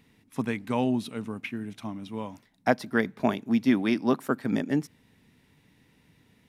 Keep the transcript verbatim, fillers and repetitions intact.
for their goals over a period of time as well. That's a great point. We do. We look for commitments.